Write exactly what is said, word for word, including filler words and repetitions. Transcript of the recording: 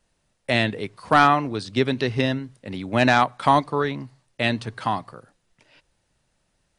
and a crown was given to him, and he went out conquering and to conquer.